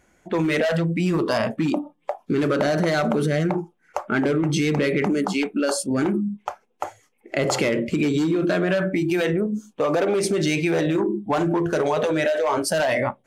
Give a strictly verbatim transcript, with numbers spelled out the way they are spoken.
तो मेरा जो p होता है, p मैंने बताया था आपको शायद अंडर रूट जे ब्रैकेट में j plus one H cat, ठीक है, यही होता है मेरा p की वैल्यू। तो अगर मैं इसमें j की वैल्यू वन पुट करूंगा तो मेरा जो आंसर आएगा